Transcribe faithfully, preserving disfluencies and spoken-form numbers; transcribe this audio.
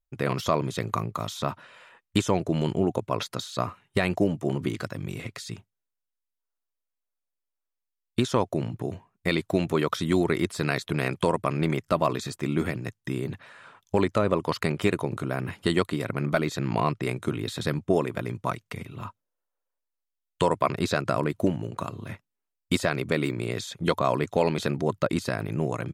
teon Salmisen kankaassa, ison kummun ulkopalstassa, jäin kumpuun viikatemieheksi. Iso kumpu, eli kumpu, joksi juuri itsenäistyneen torpan nimi tavallisesti lyhennettiin, oli Taivalkosken kirkonkylän ja Jokijärven välisen maantien kyljessä sen puolivälin paikkeilla. Torpan isäntä oli Kummunkalle, isäni velimies, joka oli kolmisen vuotta isäni nuorempi.